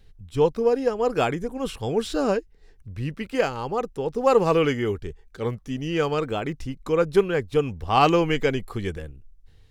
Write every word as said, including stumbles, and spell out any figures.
যতবারই আমার গাড়িতে কোনও সমস্যা হয়, ভিপিকে আমার ততবার ভালো লেগে ওঠে, কারণ তিনিই আমার গাড়ি ঠিক করার জন্য একজন ভালো মেকানিক খুঁজে দেন।